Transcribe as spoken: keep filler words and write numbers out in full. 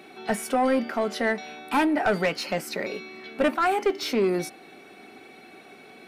a storied culture, and a rich history. But if I had to choose,